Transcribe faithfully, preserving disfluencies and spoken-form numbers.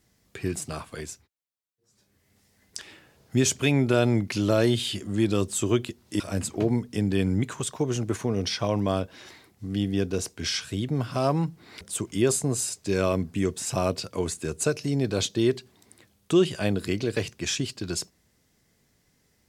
Pilznachweis. Wir springen dann gleich wieder zurück eins oben in den mikroskopischen Befund und schauen mal, wie wir das beschrieben haben. Zuerstens der Biopsat aus der Z-Linie, da steht, durch ein regelrecht geschichtetes